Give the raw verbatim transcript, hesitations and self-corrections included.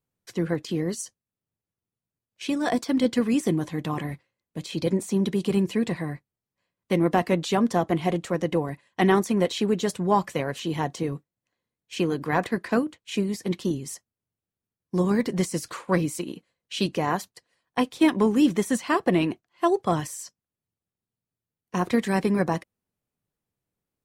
through her tears. Sheila attempted to reason with her daughter, but she didn't seem to be getting through to her. Then Rebecca jumped up and headed toward the door, announcing that she would just walk there if she had to. Sheila grabbed her coat, shoes, and keys. "Lord, this is crazy," she gasped. "I can't believe this is happening. Help us." After driving Rebecca